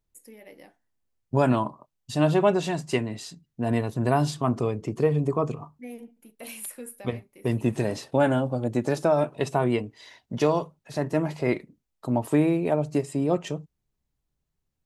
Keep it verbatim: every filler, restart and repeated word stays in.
estudiar allá. Bueno, o sea, no sé cuántos años tienes, Daniela. ¿Tendrás cuánto? ¿veintitrés, veinticuatro? Veintitrés Ve- justamente, sí. veintitrés. Bueno, pues veintitrés está, está bien. Yo, o sea, el tema es que como fui a los dieciocho,